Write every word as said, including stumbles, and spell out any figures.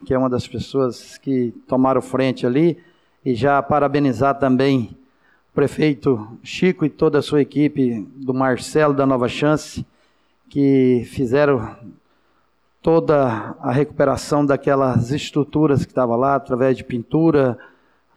que é uma das pessoas que tomaram frente ali, e já parabenizar também o prefeito Chico e toda a sua equipe do Marcelo da Nova Chance, que fizeram toda a recuperação daquelas estruturas que estavam lá, através de pintura,